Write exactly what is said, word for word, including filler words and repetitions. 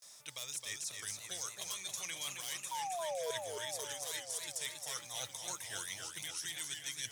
by the state Supreme Court. Among the twenty-one rights and three categories are the rights to take part in all court hearings, to be treated with dignity